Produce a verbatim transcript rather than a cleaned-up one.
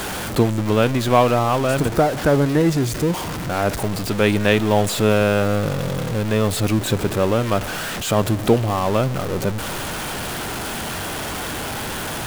Tom Dumoulin die ze wouden halen. Het is toch Taiwanese is het toch? Ja, het komt het een beetje Nederlandse, uh, Nederlandse roots even vertellen. Maar ze zouden natuurlijk Tom halen. Nou, dat heb